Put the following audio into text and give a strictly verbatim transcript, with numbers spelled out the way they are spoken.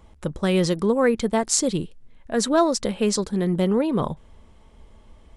The play is a glory to that city, as well as to Hazleton and Ben Remo.